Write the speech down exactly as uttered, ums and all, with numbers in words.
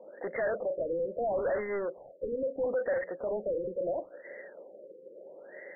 escuchar otro fragmento. Hay un tiempo para escuchar un fragmento más.